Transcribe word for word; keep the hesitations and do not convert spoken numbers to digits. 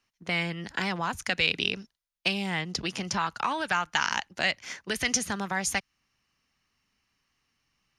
than ayahuasca, baby. And we can talk all about that, but listen to some of our